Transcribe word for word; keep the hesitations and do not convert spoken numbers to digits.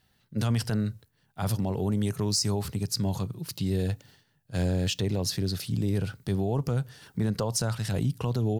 Und habe mich dann einfach mal, ohne mir grosse Hoffnungen zu machen, auf die äh, Stelle als Philosophielehrer beworben. Und bin dann tatsächlich auch eingeladen worden.